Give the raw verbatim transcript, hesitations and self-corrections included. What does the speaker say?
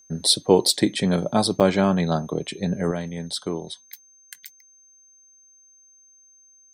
supports teaching of Azerbaijani language in Iranian schools.